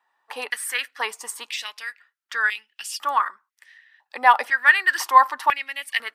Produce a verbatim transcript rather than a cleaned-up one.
Locate a safe place to seek shelter during a storm. Now, if you're running to the store for twenty minutes and it